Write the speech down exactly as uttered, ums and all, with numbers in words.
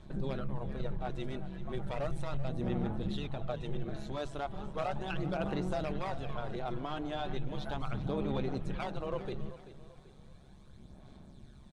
الدول الأوروبية القادمين من فرنسا، القادمين من بلجيكا، القادمين من سويسرا. وأردنا يعني بعث رسالة واضحة لألمانيا، للمجتمع الدولي وللاتحاد الأوروبي